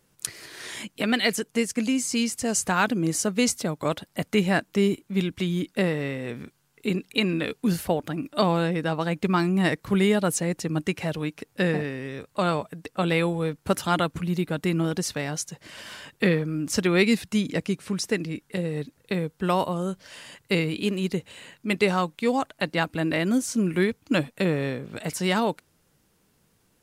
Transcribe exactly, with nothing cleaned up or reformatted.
Jamen altså, det skal lige siges til at starte med, så vidste jeg jo godt, at det her, det ville blive øh, en, en udfordring. Og øh, der var rigtig mange kolleger, der sagde til mig, det kan du ikke. Øh, og, og lave øh, portrætter af politikere, det er noget af det sværeste. Øh, så det var ikke, fordi jeg gik fuldstændig øh, øh, blåøjet øh, ind i det. Men det har jo gjort, at jeg blandt andet sådan løbende, øh, altså jeg har jo